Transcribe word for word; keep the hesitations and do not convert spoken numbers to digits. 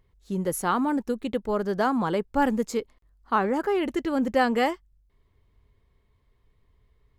இந்த சாமான தூக்கிட்டு போறது தான் மலைப்பா இருந்துச்சு. அழகா எடுத்துட்டு வந்துட்டாங்க.